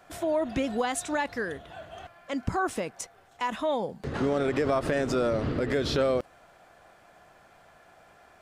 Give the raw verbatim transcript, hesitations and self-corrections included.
for Big West record and perfect at home. We wanted to give our fans a, a good show.